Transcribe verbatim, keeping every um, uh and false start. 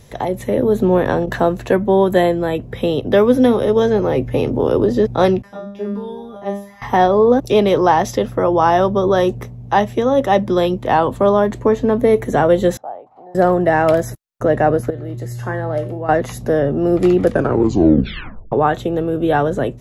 I'd say it was more uncomfortable than like pain. There was no, it wasn't like painful. It was just uncomfortable as hell. And it lasted for a while, but like, I feel like I blanked out for a large portion of it because I was just like zoned out as f like I was literally just trying to like watch the movie, but then I was watching the movie, I was like